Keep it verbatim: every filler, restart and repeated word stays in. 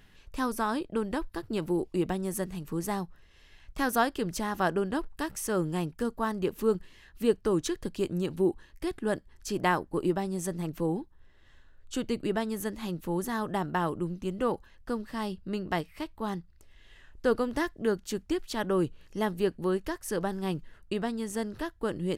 theo dõi, đôn đốc các nhiệm vụ Ủy ban Nhân dân thành phố giao, theo dõi kiểm tra và đôn đốc các sở ngành cơ quan địa phương việc tổ chức thực hiện nhiệm vụ, kết luận, chỉ đạo của Ủy ban Nhân dân thành phố. Chủ tịch Ủy ban Nhân dân thành phố giao đảm bảo đúng tiến độ, công khai, minh bạch, khách quan. Tổ công tác được trực tiếp trao đổi, làm việc với các sở ban ngành, Ủy ban Nhân dân các quận huyện,